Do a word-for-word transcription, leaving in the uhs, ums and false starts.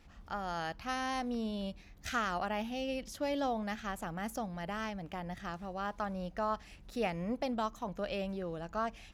เอ่อถ้ามีข่าวอะไรให้ช่วยลงนะคะสามารถส่งมาได้เหมือนกันนะคะเพราะว่าตอนนี้ก็เขียนเป็นบล็อกของตัวเองอยู่แล้วก็